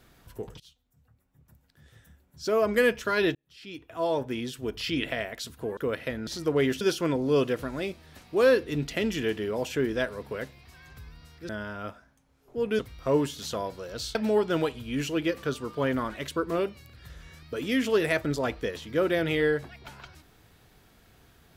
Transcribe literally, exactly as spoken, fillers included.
of course. So I'm going to try to cheat all of these with cheat hacks, of course. Go ahead and this is the way you're this one a little differently. What it intends you to do, I'll show you that real quick. Uh, we'll do the pose to solve this. Have more than what you usually get because we're playing on expert mode. But usually it happens like this. You go down here,